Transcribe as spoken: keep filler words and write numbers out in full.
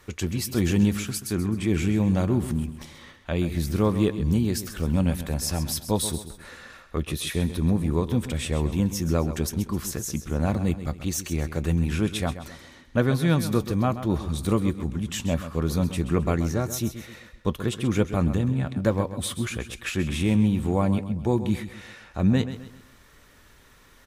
rzeczywistość, że nie wszyscy ludzie żyją na równi, a ich zdrowie nie jest chronione w ten sam sposób. Ojciec Święty mówił o tym w czasie audiencji dla uczestników sesji plenarnej Papieskiej Akademii Życia. Nawiązując do tematu zdrowie publiczne w horyzoncie globalizacji, podkreślił, że pandemia dała usłyszeć krzyk ziemi i wołanie ubogich, a my